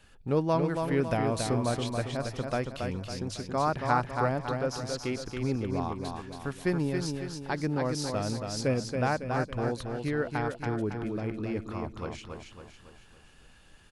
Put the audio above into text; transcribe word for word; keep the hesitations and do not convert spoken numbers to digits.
No longer no fear thou so much the hest of thy king, since God hath granted us escape between the rocks. For Phinehas, Agenor's son, said that our toils hereafter would be lightly accomplished.